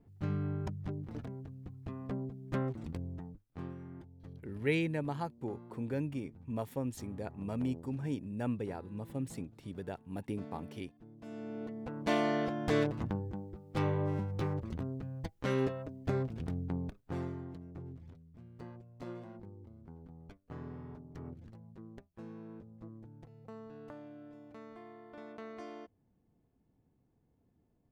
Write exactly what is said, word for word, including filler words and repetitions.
ꯔꯦꯅ ꯃꯍꯥꯛꯄꯨ ꯈꯨꯡꯒꯪꯒꯤ ꯃꯐꯝꯁꯤꯡꯗ ꯃꯃꯤ ꯀꯨꯝꯍꯩ ꯅꯝꯕ ꯌꯥꯕ ꯃꯐꯝꯁꯤꯡ ꯊꯤꯕꯗ ꯃꯇꯦꯡ ꯄꯥꯡꯈꯤ꯫